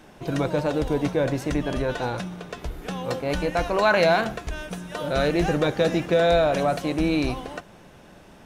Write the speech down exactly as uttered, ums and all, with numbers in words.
Dermaga satu dua tiga di sini ternyata. Oke, kita keluar ya. Nah, ini dermaga tiga lewat sini.